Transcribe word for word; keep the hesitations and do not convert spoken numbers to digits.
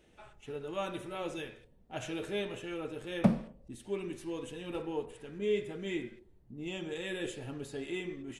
של הדבר הנפלא הזה. אשריכם, אשר יולדתכם, תזכו למצוות, שנים רבות, שתמיד תמיד נהיה מאלה שהמסייעים